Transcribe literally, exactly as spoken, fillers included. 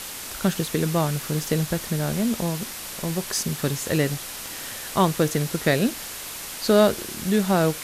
Kanskje du spiller barneforestilling på ettermiddagen og, og voksenforestilling, eller annen forestilling på kvelden. Så du har jo